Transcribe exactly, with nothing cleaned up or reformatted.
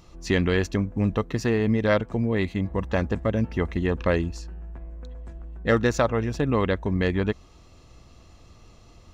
siendo este un punto que se debe mirar como eje importante para Antioquia y el país. El desarrollo se logra con medios de